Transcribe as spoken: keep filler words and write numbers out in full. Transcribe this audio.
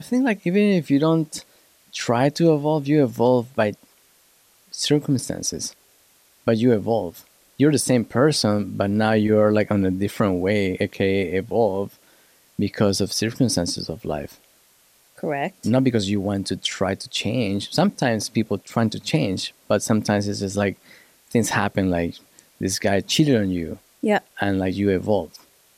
I think like even if you don't try to evolve, you evolve by circumstances, but you evolve. You're the same person, but now you're like on a different way, aka evolve, because of circumstances of life. Correct. Not because you want to try to change. Sometimes people trying to change, but sometimes it's just like things happen, like this guy cheated on you. Yeah. And like you evolve.